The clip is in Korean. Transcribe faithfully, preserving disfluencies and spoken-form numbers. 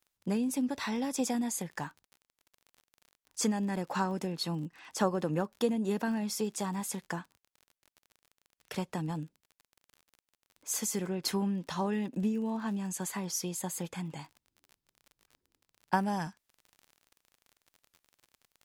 내 인생도 달라지지 않았을까? 지난날의 과오들 중 적어도 몇 개는 예방할 수 있지 않았을까? 그랬다면 스스로를 좀 덜 미워하면서 살 수 있었을 텐데. 아마